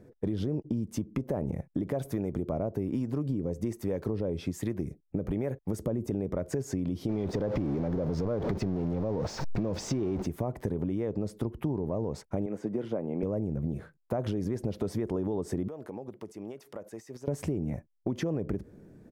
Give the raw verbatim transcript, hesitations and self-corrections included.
режим и тип питания, лекарственные препараты и другие воздействия окружающей среды. Например, воспалительные процессы или химиотерапия иногда вызывают потемнение волос. Но все эти факторы влияют на структуру волос, а не на содержание меланина в них. Также известно, что светлые волосы ребенка могут потемнеть в процессе взросления. Ученые предполагают,